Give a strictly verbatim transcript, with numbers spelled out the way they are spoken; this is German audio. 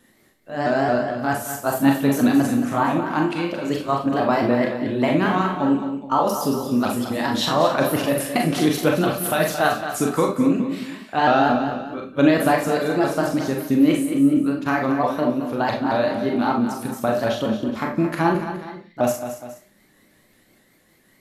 äh, was, was Netflix und Amazon Prime angeht. Also ich brauche mittlerweile länger, um auszusuchen, was ich mir anschaue, als ich letztendlich dann noch Zeit habe zu gucken. Äh, wenn du jetzt sagst, so irgendwas, was mich jetzt die nächsten Tage und Wochen vielleicht mal jeden Abend für zwei, drei Stunden packen kann, was, was, was